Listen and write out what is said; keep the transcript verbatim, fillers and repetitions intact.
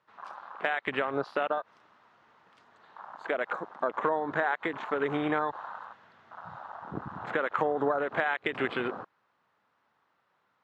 package on this setup. It's got a, a chrome package for the Hino. It's got a cold weather package, which is